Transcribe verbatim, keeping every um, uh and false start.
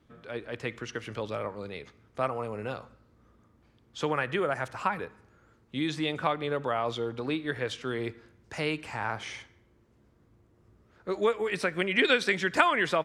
I, I take prescription pills that I don't really need, but I don't want anyone to know. So when I do it, I have to hide it. Use the incognito browser, delete your history, pay cash. It's like when you do those things, you're telling yourself,